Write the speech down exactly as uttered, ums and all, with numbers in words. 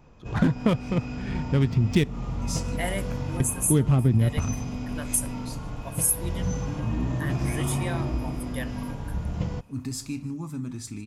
要不挺贱。Eric was the son of Eric Knudsen of Sweden and Richia of Denmark. Und das geht nur, wenn man das Leben